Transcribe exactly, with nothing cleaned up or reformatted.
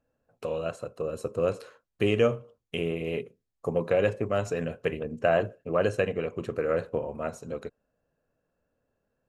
A todas, a todas, a todas. Pero eh, como que ahora estoy más en lo experimental. Igual hace años que lo escucho, pero ahora es como más en lo que